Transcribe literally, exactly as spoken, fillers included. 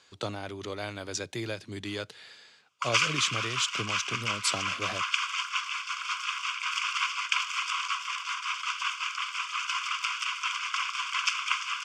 A tanár úrról elnevezett életműdíjat. Az elismerést most nyolcan vehet.